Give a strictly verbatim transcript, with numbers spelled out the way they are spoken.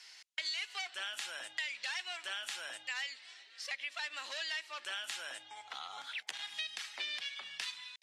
I live for that's it. I'll die for that's it. I'll sacrifice my whole life for that's it. Uh.